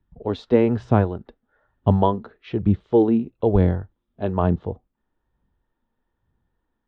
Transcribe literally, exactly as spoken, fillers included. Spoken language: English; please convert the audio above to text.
or staying silent, a monk should be fully aware and mindful.